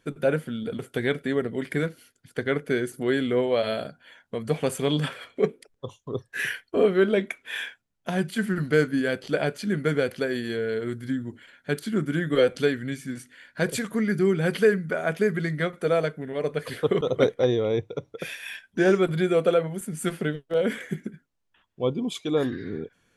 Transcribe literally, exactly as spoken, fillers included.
انت عارف ال- اللي افتكرت ايه وانا بقول كده؟ افتكرت اسمه ايه اللي هو ممدوح نصر الله. هو بيقول لك هتشوف امبابي هتلاقي، هتشيل امبابي هتلاقي آه، رودريجو، هتشيل رودريجو هتلاقي فينيسيوس، هتشيل كل دول هتلاقي مب- هتلاقي بلينجهام طلع لك من ورا داخل جوه. ايوه ايوه. ريال مدريد هو طالع بموسم صفر، فاهم؟ ما دي مشكله.